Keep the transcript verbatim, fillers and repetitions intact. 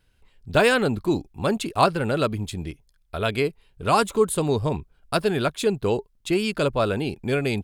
దయానంద్కు మంచి ఆదరణ లభించింది, అలాగే రాజ్కోట్ సమూహం అతని లక్ష్యంతో చేయి కలపాలని నిర్ణయించుకుంది.